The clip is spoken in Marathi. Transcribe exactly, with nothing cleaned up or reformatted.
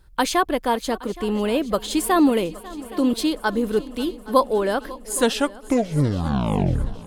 अशा प्रकारच्या कृतीमुळे, बक्षिसामुळे तुमची अभिवृत्ती व ओळख सशक्त होईल.